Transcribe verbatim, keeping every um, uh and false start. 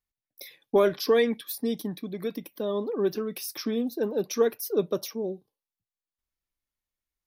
While trying to sneak into the gothic town, Rhetoric screams and attracts a patrol.